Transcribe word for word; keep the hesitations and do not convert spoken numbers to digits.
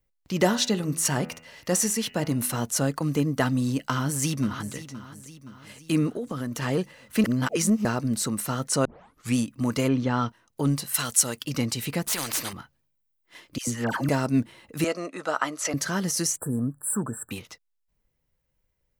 Die Darstellung zeigt, dass es sich bei dem Fahrzeug um den Dummy A sieben handelt. Im oberen Teil finden Angaben zum Fahrzeug wie Modelljahr und Fahrzeugidentifikationsnummer. Diese Angaben werden über ein zentrales System zugespielt.